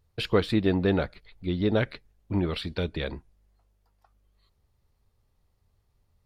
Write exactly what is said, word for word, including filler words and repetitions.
Oinezkoak ziren denak, gehienak unibertsitatean.